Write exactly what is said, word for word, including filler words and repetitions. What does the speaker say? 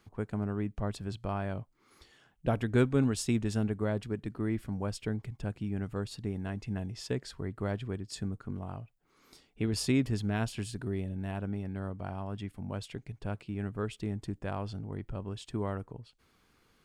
quick, I'm going to read parts of his bio. Doctor Goodwin received his undergraduate degree from Western Kentucky University in nineteen ninety-six, where he graduated summa cum laude. He received his master's degree in anatomy and neurobiology from Western Kentucky University in two thousand, where he published two articles.